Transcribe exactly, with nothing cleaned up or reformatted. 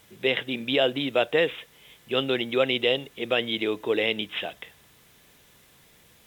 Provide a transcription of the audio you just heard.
Berdin bi aldiz batez, jondoren joan iren ebanjilioko lehen hitzak.